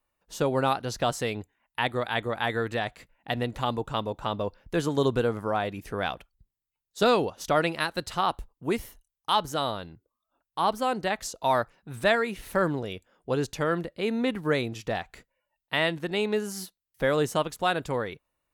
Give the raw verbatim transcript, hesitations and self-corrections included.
So we're not discussing aggro, aggro, aggro deck, and then combo, combo, combo. There's a little bit of a variety throughout. So, starting at the top with Abzan. Abzan decks are very firmly what is termed a mid-range deck, and the name is fairly self-explanatory.